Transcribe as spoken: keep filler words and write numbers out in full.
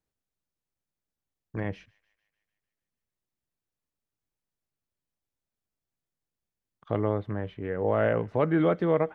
ماشي. خلاص ماشي، هو فاضي دلوقتي وراك